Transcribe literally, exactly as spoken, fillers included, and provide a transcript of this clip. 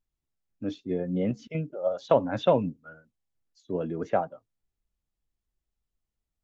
那些年轻的少男少女们所留下的。